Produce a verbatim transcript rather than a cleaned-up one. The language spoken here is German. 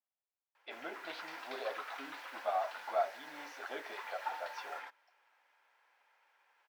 Im Mündlichen wurde er geprüft über Guardinis Rilke-Interpretation.